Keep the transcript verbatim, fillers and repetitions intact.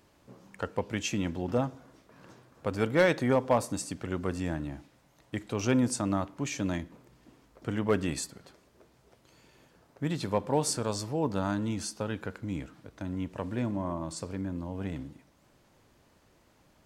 как по причине блуда, подвергает ее опасности прелюбодеяния, и кто женится на отпущенной, прелюбодействует. Видите, вопросы развода, они стары как мир. Это не проблема современного времени.